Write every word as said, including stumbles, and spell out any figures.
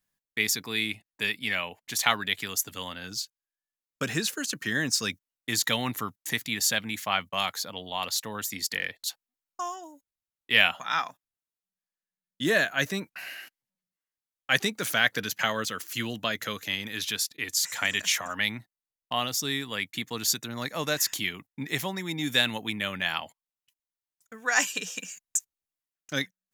basically, that, you know, just how ridiculous the villain is. But his first appearance, like, is going for fifty to seventy-five bucks at a lot of stores these days. Oh. Yeah. Wow. Yeah, I think I think the fact that his powers are fueled by cocaine is just, it's kind of charming, honestly. Like, people just sit there and like, oh, that's cute. If only we knew then what we know now. Right. Like,